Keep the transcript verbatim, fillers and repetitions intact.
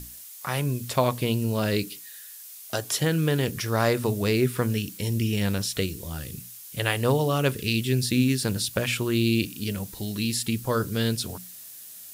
I'm talking like a ten minute drive away from the Indiana state line. And I know a lot of agencies, and especially, you know, police departments or